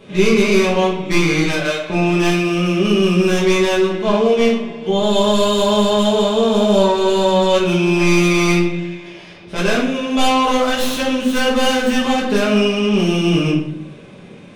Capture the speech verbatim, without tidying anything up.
ديني ربي لأكونن من القوم الضالين فلما رأى الشمس بازغة